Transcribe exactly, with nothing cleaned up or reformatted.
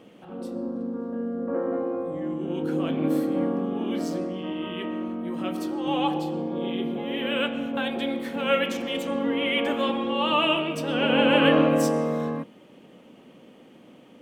You confuse me. You have taught me here and encouraged me to read the mountains.